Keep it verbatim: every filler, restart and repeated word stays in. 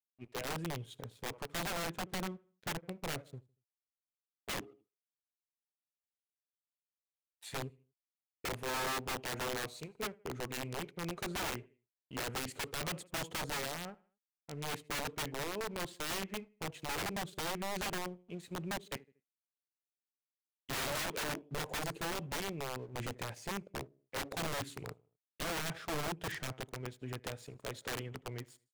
em terrazinhos. É só para casamento eu quero, quero comprar, sim. Sim. Eu vou botar Diagonal cinco, né? Eu joguei muito, mas nunca zerei. E a vez que eu tava disposto a zerar, a minha esposa pegou o meu save, continuou no meu save e zerou em cima do meu save. E eu, uma coisa que eu odeio no, no G T A cinco é o começo, mano. Eu acho muito chato o começo do G T A cinco, a historinha do começo.